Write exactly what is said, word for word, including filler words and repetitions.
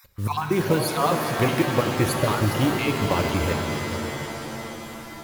وادی خزاف گلگت بلتستان کی ایک وادی ہے